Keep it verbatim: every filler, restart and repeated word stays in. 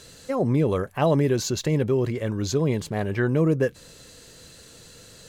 Dale Mueller, Alameda's Sustainability and Resilience Manager, noted that